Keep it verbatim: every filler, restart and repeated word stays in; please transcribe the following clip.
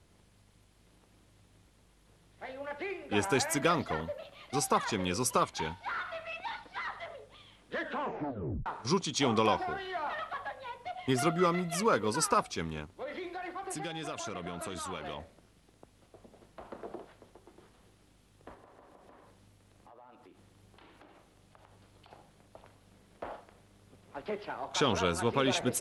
Jesteś cyganką. Zostawcie mnie, zostawcie. Wrzucić ją do lochu. Nie zrobiłam nic złego, zostawcie mnie. Cyganie zawsze robią coś złego. Książę, złapaliśmy